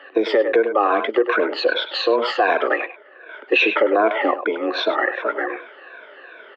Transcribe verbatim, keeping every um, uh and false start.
and said goodbye to the princess so sadly that she could not help being sorry for them.